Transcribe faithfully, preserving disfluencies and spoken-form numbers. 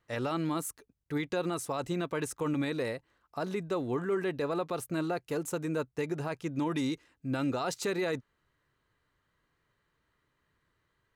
Elon Musk ಟ್ವಿಟರ್ನ ಸ್ವಾಧೀನಪಡಿಸ್ಕೊಂಡ್ಮೇಲೆ ಅಲ್ಲಿದ್ದ ಒಳ್ಳೊಳ್ಳೆ ಡೆವಲಪರ್ಸ್ನೆಲ್ಲ ಕೆಲ್ಸದಿಂದ ತೆಗ್ದ್ಹಾಕಿದ್ನೋಡಿ ನಂಗ್ ಆಶ್ಚರ್ಯ ಆಯ್ತು.